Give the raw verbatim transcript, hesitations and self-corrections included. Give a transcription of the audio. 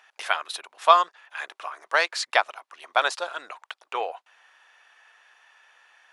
He found a suitable farm, and applying the brakes, gathered up William Bannister and knocked at the door.